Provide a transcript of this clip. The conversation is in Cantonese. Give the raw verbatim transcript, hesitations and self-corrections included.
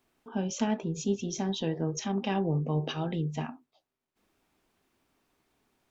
去沙田獅子山隧道參加緩步跑練習